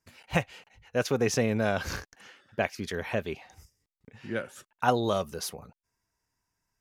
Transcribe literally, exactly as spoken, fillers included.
That's what they say in uh, Back to the Future, heavy. Yes. I love this one.